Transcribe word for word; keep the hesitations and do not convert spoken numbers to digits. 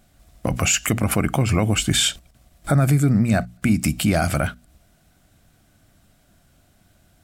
όπως και ο προφορικός λόγος της, αναδίδουν μια ποιητική άβρα.